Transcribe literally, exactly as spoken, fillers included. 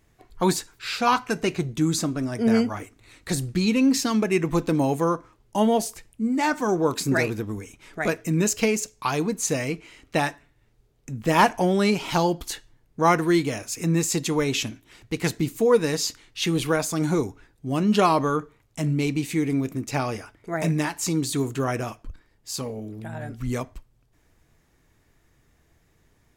I was shocked that they could do something like mm-hmm. that right. Because beating somebody to put them over almost never works in right. W W E. Right. But in this case, I would say that that only helped Rodriguez in this situation. Because before this, she was wrestling who? One jobber and maybe feuding with Natalya. Right. And that seems to have dried up. So, yup.